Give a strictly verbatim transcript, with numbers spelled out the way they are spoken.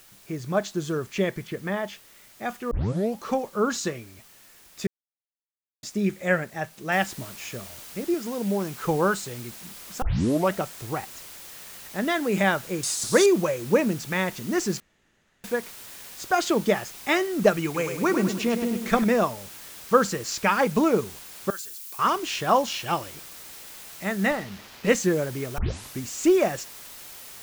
his much-deserved championship match after coercing to Steve Aaron at last month's show. Maybe it was a little more than coercing. It sounded more like a threat. And then we have a three-way women's match, and this is special guest N W A Women's, Women's Champion, Champion Camille versus Sky Blue versus Bombshell Shelly. And then this is going to be allowed to be C S